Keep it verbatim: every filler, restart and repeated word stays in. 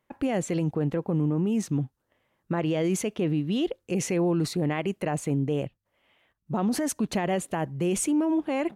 terapia es el encuentro con uno mismo. María dice que vivir es evolucionar y trascender. Vamos a escuchar a esta décima mujer